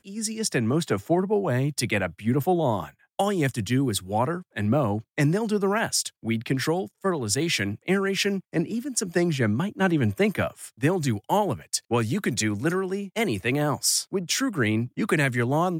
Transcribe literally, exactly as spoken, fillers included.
easiest and most affordable way to get a beautiful lawn. All you have to do is water and mow, and they'll do the rest. Weed control, fertilization, aeration, and even some things you might not even think of. They'll do all of it, while you can do literally anything else. With TruGreen, you can have your lawn